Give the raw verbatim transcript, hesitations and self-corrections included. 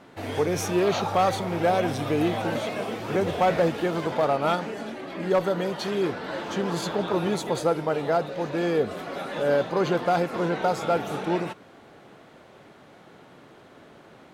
Por esse eixo passam milhares de veículos, grande parte da riqueza do Paraná e, obviamente, tínhamos esse compromisso com a cidade de Maringá de poder é, projetar, reprojetar a cidade do futuro.